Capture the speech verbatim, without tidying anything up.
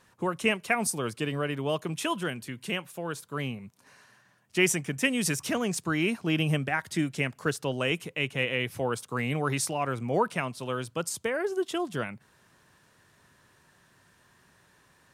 who are camp counselors getting ready to welcome children to Camp Forest Green. Jason continues his killing spree, leading him back to Camp Crystal Lake, a k a. Forest Green, where he slaughters more counselors but spares the children.